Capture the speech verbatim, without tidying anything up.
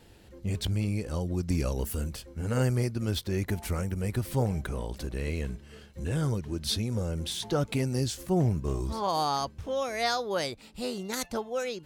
It's me, Elwood the Elephant, and I made the mistake of trying to make a phone call today, and now it would seem I'm stuck in this phone booth. Aw, poor Elwood. Hey, not to worry,